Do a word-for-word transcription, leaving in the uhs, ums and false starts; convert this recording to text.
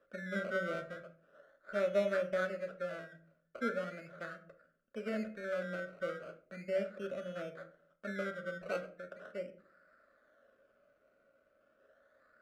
immediately effort, for although my body was warm, too warm in fact, the wind blew on my face, and bare feet and legs, and made it impossible to sleep.